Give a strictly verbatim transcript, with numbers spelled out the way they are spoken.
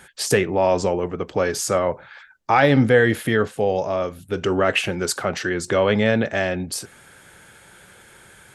state laws all over the place. So I am very fearful of the direction this country is going in. And